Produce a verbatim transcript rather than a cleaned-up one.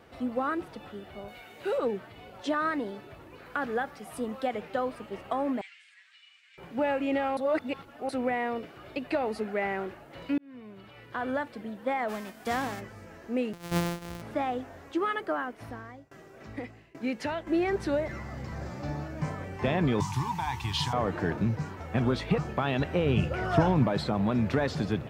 He wants to people. Who? Johnny. I'd love to see him get a dose of his own medicine. Well, you know, what goes around, it goes around. Mm. I'd love to be there when it does. Me. Say, do you want to go outside? You talked me into it. Daniel drew back his shower curtain and was hit by an egg thrown by someone dressed as a